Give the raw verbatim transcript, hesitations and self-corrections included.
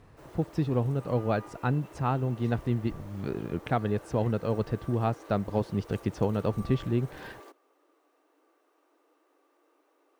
fünfzig oder hundert Euro als Anzahlung, je nachdem, wie, klar, wenn du jetzt zweihundert Euro Tattoo hast, dann brauchst du nicht direkt die zweihundert auf den Tisch legen.